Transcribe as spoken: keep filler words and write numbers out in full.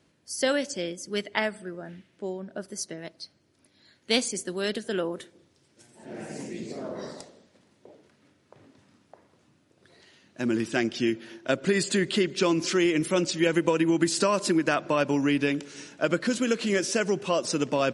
So it is with everyone born of the Spirit. This is the word of the Lord. Thanks be to God. Emily, thank you. Uh, please do keep John three in front of you, everybody. We'll be starting with that Bible reading. Uh, because we're looking at several parts of the Bible,